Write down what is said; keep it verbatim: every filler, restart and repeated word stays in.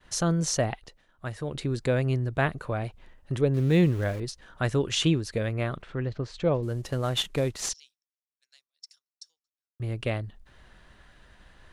sun set, I thought he was going in the back way, and when the moon rose, I thought she was going out for a little stroll until I should go to sleep, when they might come and talk to me again.